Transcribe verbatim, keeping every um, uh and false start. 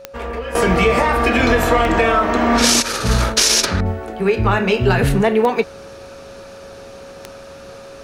Listen, do you have to do this right now? You eat my meatloaf and then you want me